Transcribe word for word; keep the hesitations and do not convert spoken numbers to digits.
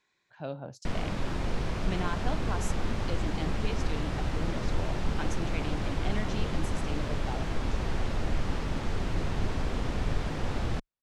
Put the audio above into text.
co-host today. Minahil Qasim is an M P A student at Bloomberg School, concentrating in energy and sustainable development.